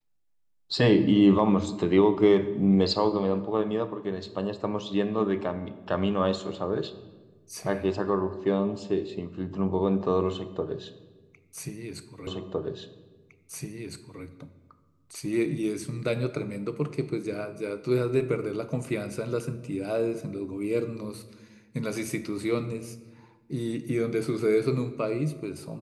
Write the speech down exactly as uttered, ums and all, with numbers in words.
Sí, y vamos, te digo que me es algo que me da un poco de miedo porque en España estamos yendo de cami- camino a eso, ¿sabes? A que Sí, esa corrupción se, se infiltre un poco en todos los sectores. sí, es Los correcto. sectores. Sí, es correcto. Sí, y es un daño tremendo porque pues ya, ya tú dejas de perder la confianza en las entidades, en los gobiernos, en las instituciones, y, y donde sucede eso en un país, pues